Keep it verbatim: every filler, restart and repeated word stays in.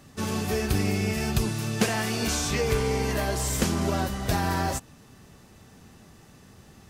Um veneno pra encher a sua taça.